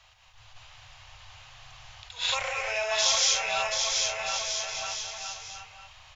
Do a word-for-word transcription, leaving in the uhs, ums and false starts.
Тупорылая лошадь.